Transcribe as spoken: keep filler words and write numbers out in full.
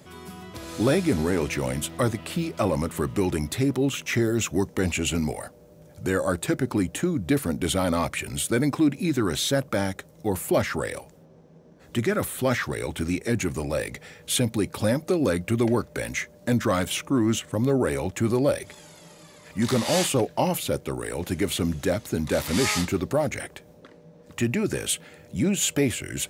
Leg and rail joints are the key element for building tables, chairs, workbenches, and more. There are typically two different design options that include either a setback or flush rail. To get a flush rail to the edge of the leg, simply clamp the leg to the workbench and drive screws from the rail to the leg. You can also offset the rail to give some depth and definition to the project. To do this, use spacers